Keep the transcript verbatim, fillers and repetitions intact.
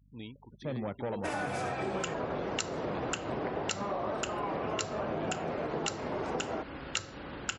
Niin, kun Shenmue kolme.